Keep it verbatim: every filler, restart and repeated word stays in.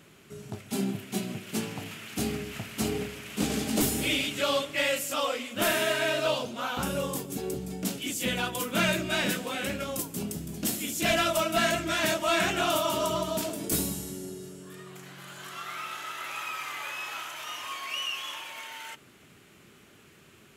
Y yo que soy de los malos, quisiera volverme bueno, quisiera volverme bueno.